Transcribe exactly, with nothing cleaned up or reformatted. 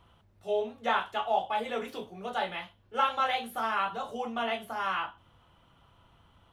ผมอยากจะออกไปให้เร็วที่สุดคุณเข้าใจไหมรังแมลงสาบแล้วคุณแมลงสาบ